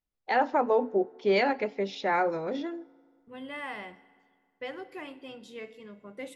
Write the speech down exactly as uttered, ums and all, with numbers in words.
Ela falou por que ela quer fechar a loja? Mulher, pelo que eu entendi aqui no contexto,